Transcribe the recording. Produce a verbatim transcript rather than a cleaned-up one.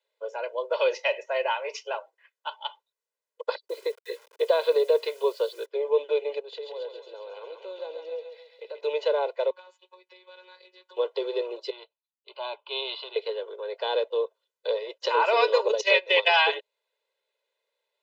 ওই স্যারে বলতে হবে যে স্যার এটা আমি ছিলাম। এটা আসলে এটা ঠিক বলছো, আসলে তুমি বলতে কিন্তু সেই মজা ছিলাম। আমি তো জানি যে এটা তুমি ছাড়া আর কারো কাজ হইতেই পারে না, এই যে তোমার টেবিলের নিচে এটা কে এসে রেখে যাবে, মানে কার এত ইচ্ছা। আরো হয়তো বুঝছেন যে এটা